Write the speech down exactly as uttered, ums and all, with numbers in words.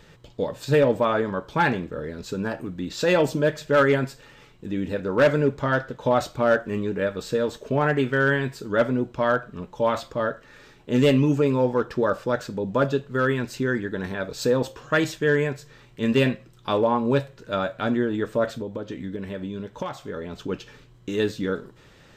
or sale volume or planning variance, and that would be sales mix variance. You'd have the revenue part, the cost part, and then you'd have a sales quantity variance, a revenue part, and a cost part. And then moving over to our flexible budget variance here, you're going to have a sales price variance, and then along with, uh, under your flexible budget, you're going to have a unit cost variance, which is your